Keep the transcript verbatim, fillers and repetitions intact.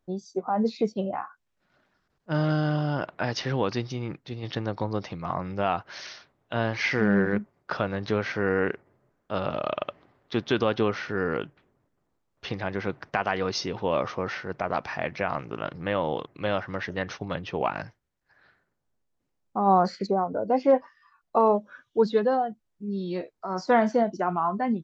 你喜欢的事情呀？嗯，哎，其实我最近最近真的工作挺忙的，嗯，是嗯可能就是，呃，就最多就是平常就是打打游戏或者说是打打牌这样子了，没有没有什么时间出门去玩。哦，是这样的，但是，哦，我觉得你呃虽然现在比较忙，但你